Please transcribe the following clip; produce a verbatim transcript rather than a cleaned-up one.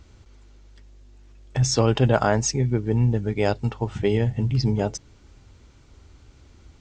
Es sollte der einzige Gewinn der begehrten Trophäe in diesem Jahrzehnt sein.